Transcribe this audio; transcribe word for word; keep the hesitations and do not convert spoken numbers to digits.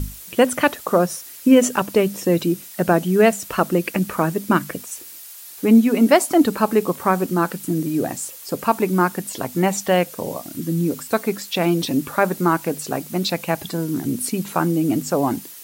Let's cut across. Here's update thirty about U S public and private markets. When you invest into public or private markets in the U S, so public markets like NASDAQ or the New York Stock Exchange and private markets like venture capital and seed funding and so on,